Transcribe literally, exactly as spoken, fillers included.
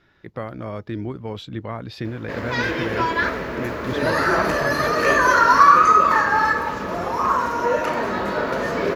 børn, og det er imod vores liberale sindelag, og hvad det kan være. Men hvis man